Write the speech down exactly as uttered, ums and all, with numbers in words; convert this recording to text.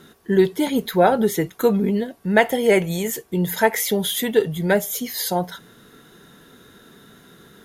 Le territoire de cette commune matérialise une fraction sud du Massif central.